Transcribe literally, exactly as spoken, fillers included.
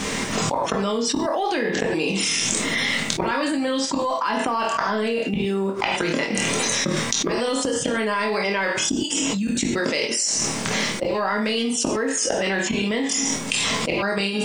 or from those who are older than me. When I was in middle school, I thought I knew everything. My little sister and I were in our peak YouTuber phase. They were our main source of entertainment. They were our main